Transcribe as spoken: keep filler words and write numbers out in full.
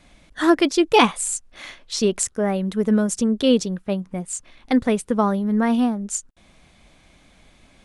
How could you guess? She exclaimed with the most engaging frankness, and placed the volume in my hands.